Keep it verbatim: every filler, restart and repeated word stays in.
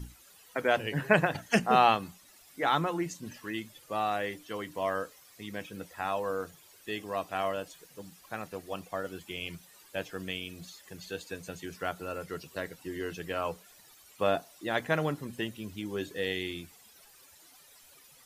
I bet. um, yeah, I'm at least intrigued by Joey Bart. You mentioned the power, big raw power. That's the, kind of the one part of his game that's remained consistent since he was drafted out of Georgia Tech a few years ago. But yeah, I kind of went from thinking he was a